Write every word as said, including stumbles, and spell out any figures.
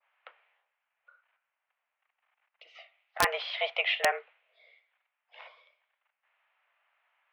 Das fand ich richtig schlimm.